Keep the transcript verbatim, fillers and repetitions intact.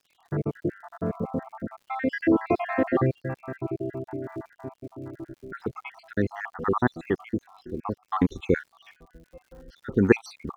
Convincing